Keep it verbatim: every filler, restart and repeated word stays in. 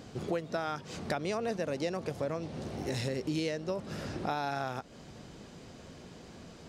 cincuenta camiones de relleno que fueron eh, yendo a